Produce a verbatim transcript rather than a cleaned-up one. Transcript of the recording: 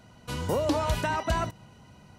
Vou voltar pra